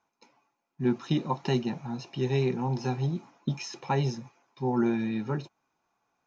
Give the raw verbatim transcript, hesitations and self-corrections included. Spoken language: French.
Le prix Orteig a inspiré l'Ansari X-Prize pour les vols spatiaux.